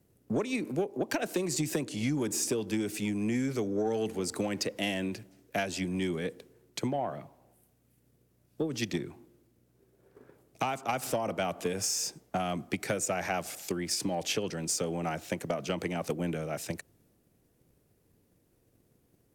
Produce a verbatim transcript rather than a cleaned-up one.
What do you? What, what kind of things do you think you would still do if you knew the world was going to end as you knew it tomorrow? What would you do? I've, I've thought about this um, because I have three small children. So when I think about jumping out the window, I think